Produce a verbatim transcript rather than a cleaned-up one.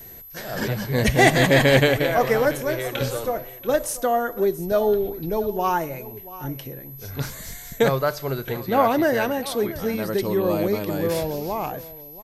Okay, let's let's let's start. Let's start with no no lying. I'm kidding. No, that's one of the things. No, I'm a, I'm actually pleased that you're awake and we're all alive.